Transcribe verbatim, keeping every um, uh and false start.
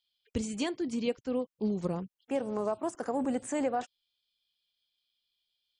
президенту-директору Лувра. Первый мой вопрос: каковы были цели вашего